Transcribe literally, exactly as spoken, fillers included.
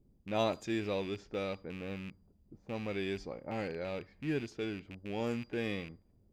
Nazis, all this stuff, and then somebody is like, "All right, Alex, if you had to say there's one thing